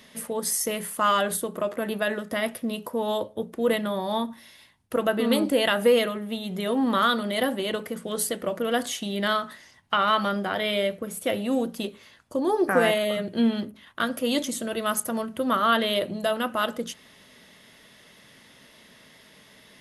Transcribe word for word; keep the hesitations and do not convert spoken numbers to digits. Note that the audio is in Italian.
fosse falso proprio a livello tecnico oppure no. Mm. Probabilmente era vero il video, ma non era vero che fosse proprio la Cina a mandare questi aiuti. Ah, ecco. Comunque, mh, anche io ci sono rimasta molto male. Da una parte